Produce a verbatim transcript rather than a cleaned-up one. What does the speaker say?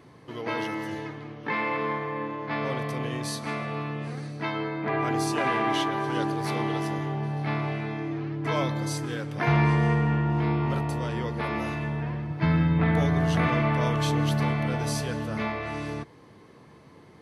Dugo ležati. Oni to nisu. Ani sjene više plija kroz obraze. Plavka slijepa, mrtva i ogromna, pogružena u paučinu što je prede sjeta.